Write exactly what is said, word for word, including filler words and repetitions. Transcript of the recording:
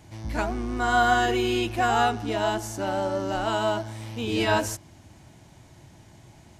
Kamari kampiasalah, ya